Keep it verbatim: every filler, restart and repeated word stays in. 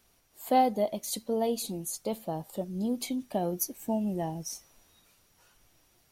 Further extrapolations differ from Newton codes formulas.